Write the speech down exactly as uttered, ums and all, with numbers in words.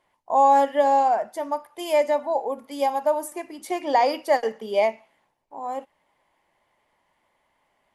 और अ, चमकती है जब वो उड़ती है, मतलब उसके पीछे एक लाइट चलती है। और